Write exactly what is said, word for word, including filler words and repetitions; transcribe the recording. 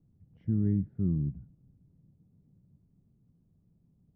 chewy food.